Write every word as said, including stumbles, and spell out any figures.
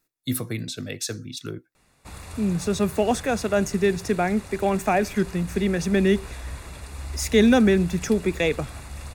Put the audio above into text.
i forbindelse med eksempelvis løb. Mm, så som forsker, så er der en tendens til, at mange begår en fejlslutning, fordi man simpelthen ikke skelner mellem de to begreber.